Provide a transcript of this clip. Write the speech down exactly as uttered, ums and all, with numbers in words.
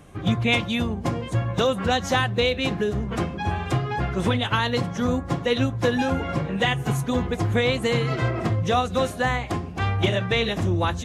You can't use those bloodshot baby blues, cause when your eyelids droop, they loop the loop, and that's the scoop, it's crazy. Jaws go slack, get a bailiff to watch